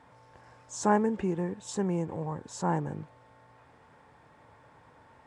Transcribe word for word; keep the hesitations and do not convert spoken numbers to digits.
Simon Peter, Simeon or Simon.